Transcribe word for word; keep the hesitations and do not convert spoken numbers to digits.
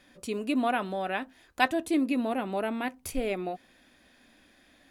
tim gimoro amora kata otim gimoro amora matemo